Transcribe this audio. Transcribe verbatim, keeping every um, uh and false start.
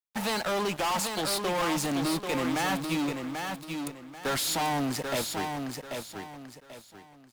Advent early gospel stories in Luke and in Matthew, there's songs everywhere.